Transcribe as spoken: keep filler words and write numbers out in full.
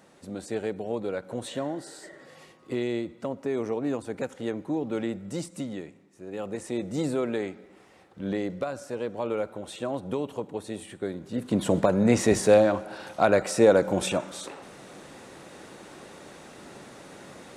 cérébraux de la conscience et tenter aujourd'hui dans ce quatrième cours de les distiller, c'est-à-dire d'essayer d'isoler les bases cérébrales de la conscience d'autres processus cognitifs qui ne sont pas nécessaires à l'accès à la conscience.